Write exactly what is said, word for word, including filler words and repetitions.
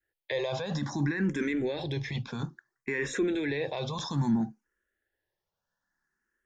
Elle avait des problèmes de mémoire depuis peu, et elle somnolait à d'autres moments.